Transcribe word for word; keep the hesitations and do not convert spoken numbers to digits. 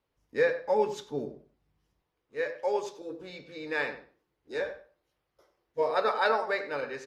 Yeah, old school. Yeah, old school P P nine. Yeah? But I don't, I don't make none of this.